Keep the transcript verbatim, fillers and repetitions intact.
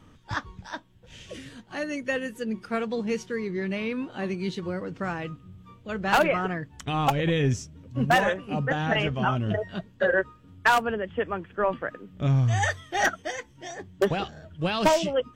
I think that it's an incredible history of your name. I think you should wear it with pride. What a badge oh, yeah. of honor. Oh, it is. What a badge of honor. Alvin and the Chipmunks' girlfriend. Oh. Well, well, totally,